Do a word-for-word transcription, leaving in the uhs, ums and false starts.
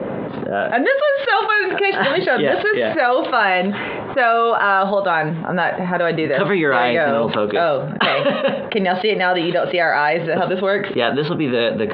Uh, and this was so fun. Okay, let me show. Yeah, this was yeah. so fun. So uh, hold on. I'm not. How do I do this? Cover your there eyes you and it'll focus. Oh, okay. Can y'all see it now that you don't see our eyes? Is that how this works? Yeah, this will be the the